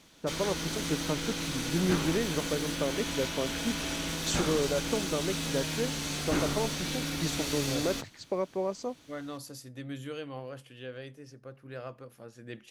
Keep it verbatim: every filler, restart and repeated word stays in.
T'as pas l'impression que c'est un truc qui est démesuré, genre par exemple t'as un mec qui a fait un clip sur euh, la tombe d'un mec qui l'a tué, genre t'as pas l'impression qu'ils sont dans une matrix par rapport à ça? Ouais, non, ça c'est démesuré, mais en vrai, je te dis la vérité, c'est pas tous les rappeurs. Enfin, c'est des petits